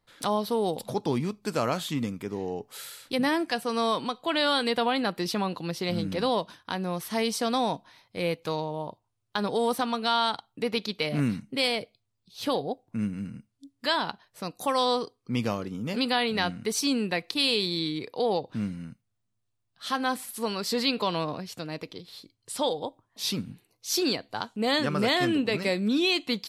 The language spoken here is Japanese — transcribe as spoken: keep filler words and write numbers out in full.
ああ、そう。ことを言ってたらしいねんけど。いや、なんかその、まあ、これはネタバレになってしまうかもしれへんけど、うん、あの、最初の、えっと、あの、王様が出てきて、うん、で、ヒョウ、うんうん、が、その、殺、身代わりにね。身代わりになって死んだ経緯を、うんうん、話す、その、主人公の人何やったっけ、そうシンシンやったな、ね、なんだか見えてき